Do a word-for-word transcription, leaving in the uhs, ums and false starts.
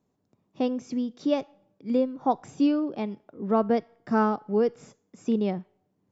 Heng Swee Keat Lim Hock Siew and Robet Carr Woods Senior